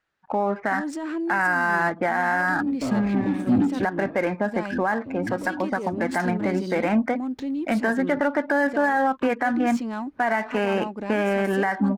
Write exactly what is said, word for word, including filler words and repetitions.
cosa Nurjahanna a zango ya aram nishapi mm, la saranga preferencia zai sexual, que es otra cosa kasike completamente diferente. Entonces yo creo que todo eso ha dado a pie también para que, que las mujeres